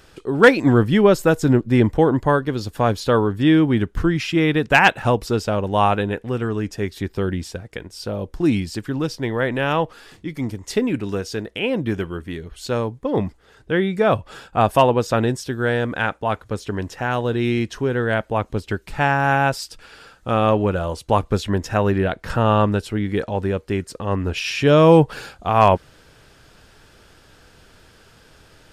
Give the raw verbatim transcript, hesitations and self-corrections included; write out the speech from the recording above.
Rate and review us. That's an, the important part. Give us a five-star review. We'd appreciate it. That helps us out a lot, and it literally takes you thirty seconds. So please, if you're listening right now, you can continue to listen and do the review. So boom, there you go. Uh, follow us on Instagram at Blockbuster Mentality, Twitter at Blockbuster Cast. Uh, what else? blockbuster mentality dot com. That's where you get all the updates on the show. Uh,